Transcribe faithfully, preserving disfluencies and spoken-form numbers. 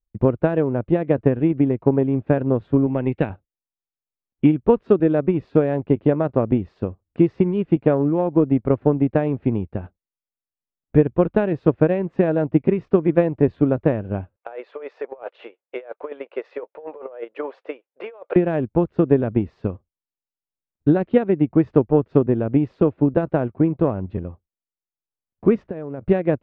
di portare una piaga terribile come l'inferno sull'umanità. Il pozzo dell'abisso è anche chiamato abisso, che significa un luogo di profondità infinita. Per portare sofferenze all'anticristo vivente sulla terra, ai suoi seguaci e a quelli che si oppongono ai giusti, Dio aprirà il pozzo dell'abisso. La chiave di questo pozzo dell'abisso fu data al quinto angelo. Questa è una piaga